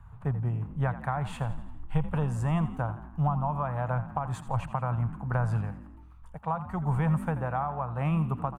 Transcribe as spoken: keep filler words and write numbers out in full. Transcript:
P B e a Caixa representa uma nova era para o esporte paralímpico brasileiro. É claro que o governo federal, além do patrocínio